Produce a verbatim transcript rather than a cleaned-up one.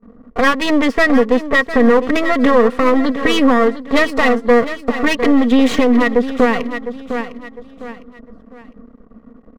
Aladdin descended the steps and opening the door found the three halls just as the African magician had described.